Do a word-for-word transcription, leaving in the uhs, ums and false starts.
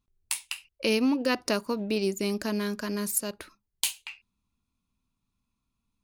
emu gattako bbiri zenkanankana ssatu.